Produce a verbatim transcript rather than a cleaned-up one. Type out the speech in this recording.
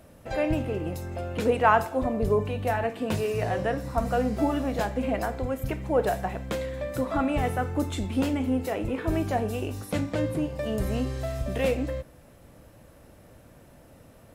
करने के लिए कि भाई रात को हम भिगो के क्या रखेंगे, अगर हम कभी भूल भी जाते हैं ना तो वो स्किप हो जाता है। तो हमें ऐसा कुछ भी नहीं चाहिए, हमें चाहिए एक सिंपल सी इजी ड्रिंक